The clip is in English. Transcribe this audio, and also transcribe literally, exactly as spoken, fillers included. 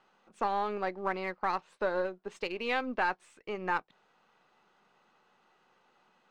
song, like running across the, the stadium, that's in that